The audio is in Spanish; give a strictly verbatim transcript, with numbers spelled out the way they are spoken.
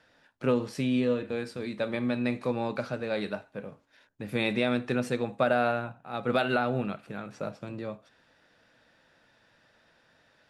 producido y todo eso, y también venden como cajas de galletas, pero definitivamente no se compara a prepararla uno al final, o sea, son yo.